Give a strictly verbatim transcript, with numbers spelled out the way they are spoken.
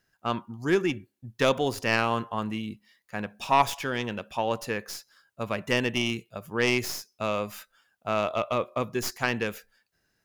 um, really doubles down on the kind of posturing and the politics of identity, of race, of uh, of, of this kind of